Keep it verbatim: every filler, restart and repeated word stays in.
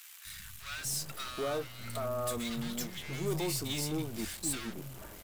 was um, to be able to remove this easily.